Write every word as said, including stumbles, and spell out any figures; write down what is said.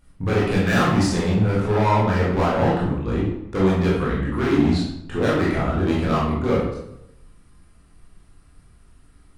But it can now be seen that the law may apply ultimately, though in differing degrees, to every kind of economic goods.